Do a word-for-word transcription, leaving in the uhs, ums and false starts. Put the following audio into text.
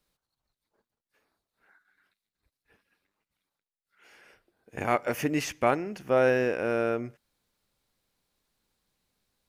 Ja, äh, finde ich spannend, weil ähm,